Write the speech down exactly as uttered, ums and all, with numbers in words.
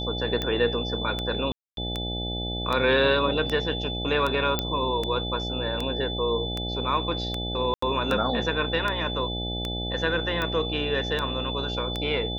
सोचा कि थोड़ी देर तुमसे बात कर लूं। और मतलब जैसे चुटकुले वगैरह तो बहुत पसंद है यार मुझे, तो सुनाओ कुछ तो। मतलब सुनाऊं? ऐसा करते हैं ना, या तो ऐसा करते हैं या तो कि वैसे हम दोनों को तो शौक ही है,